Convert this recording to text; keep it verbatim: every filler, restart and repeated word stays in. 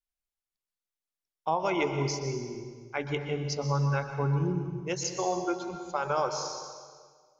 آقای حسینی اگه امتحان نکنین نصف عمرتون فناست.